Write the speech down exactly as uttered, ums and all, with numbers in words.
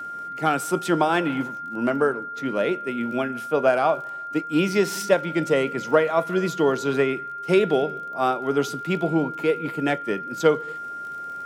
kind of slips your mind and you remember too late that you wanted to fill that out, the easiest step you can take is right out through these doors. There's a table uh, where there's some people who will get you connected. And so